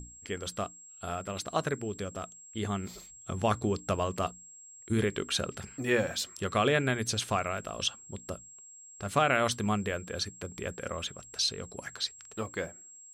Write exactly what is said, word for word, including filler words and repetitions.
mielenkiintoista ää, tällaista attribuutiota ihan vakuuttavalta yritykseltä, yes. joka oli ennen itse asiassa FireEyeta osa, mutta tai FireEye osti Mandiantin ja sitten tiet erosivat tässä joku aika sitten. Okei. Okay.